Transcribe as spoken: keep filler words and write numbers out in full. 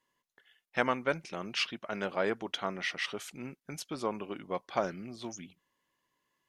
Hermann Wendland schrieb eine Reihe botanischer Schriften, insbesondere über Palmen sowie